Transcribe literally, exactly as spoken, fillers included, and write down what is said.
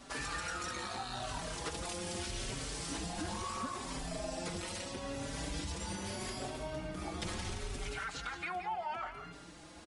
Just a few more.